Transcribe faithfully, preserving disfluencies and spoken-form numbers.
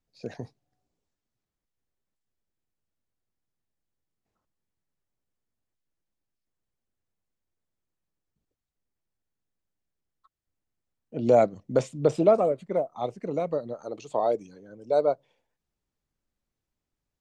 اللعبه، بس بس اللعبه على فكره، على فكره اللعبه انا انا بشوفها عادي يعني، يعني اللعبه.